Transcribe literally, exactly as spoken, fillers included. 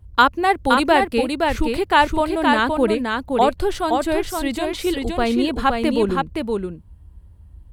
আপনার পরিবারকে সুখে কার্পণ্য না করে অর্থ সঞ্চয়ের সৃজনশীল উপায় নিয়ে ভাবতে বলুন।